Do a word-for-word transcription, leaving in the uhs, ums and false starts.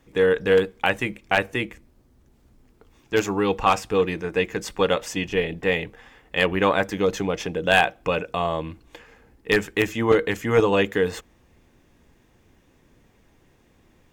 They're they're I think I think there's a real possibility that they could split up C J and Dame, and we don't have to go too much into that. But um, if if you were if you were the Lakers,